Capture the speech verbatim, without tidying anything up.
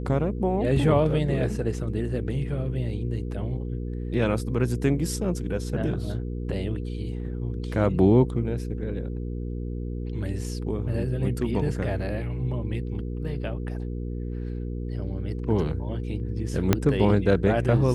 O cara é bom. E é pô, jovem, tá né? Doido. A seleção deles é bem jovem ainda, então... E a nossa do Brasil tem o Gui Santos, graças ah, a Deus. Tem o Gui. O Gui. Caboclo, né? Essa galera. Mas, pô, mas as Olimpíadas, bom, cara. cara, é um momento muito legal, cara. É um momento muito pô, bom que a gente disputa. É muito bom, ainda bem que tá rolando.